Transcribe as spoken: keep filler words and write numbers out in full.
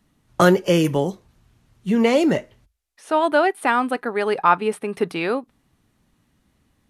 unable, you name it. So although it sounds like a really obvious thing to do,